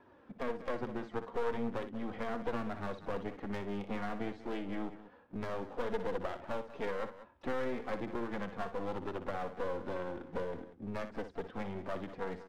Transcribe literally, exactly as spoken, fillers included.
as, as of this recording, but you have been on the House Budget Committee, and obviously you know quite a bit about health care. Terry, I think we were going to talk a little bit about the, the, the nexus between budgetary